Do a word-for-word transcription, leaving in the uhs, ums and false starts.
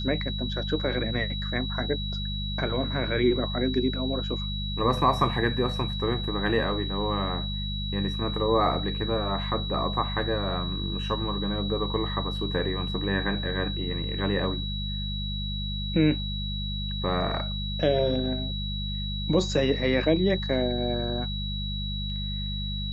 اسماك انت مش هتشوفها غير هناك، فاهم؟ حاجات الوانها غريبه وحاجات جديده اول مره اشوفها. انا بسمع اصلا الحاجات دي اصلا في الطبيعة بتبقى غالية قوي، اللي هو يعني سمعت اللي هو قبل كده حد قطع حاجة من شعاب مرجانية والجو ده كله حبسوه تقريبا بسبب اللي هي غال... غال... يعني غالية قوي. امم ف آه بص، هي هي غاليه ك